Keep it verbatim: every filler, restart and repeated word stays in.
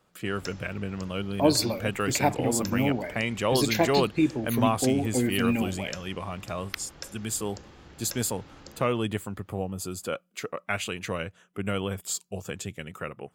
Fear of Abandonment and Loneliness. Oslo, Pedro sounds awesome, bringing up the pain. Joel is endured, and Marcy his fear of Norway. Losing Ellie behind Call's dismissal. Dismissal. Totally different performances to Tr- Ashley and Troy, but no less authentic and incredible.